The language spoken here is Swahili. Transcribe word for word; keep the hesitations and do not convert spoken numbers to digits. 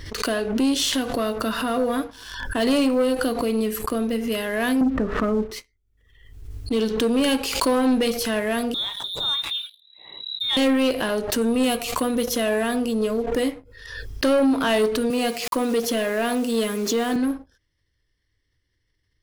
Tukaribisha kwa kahawa aliyoiweka kwenye vikombe vya rangi tofauti. Nilitumia kikombe cha rangi Mary alitumia kikombe cha rangi nyeupe. Tom alitumia kikombe cha rangi ya njano.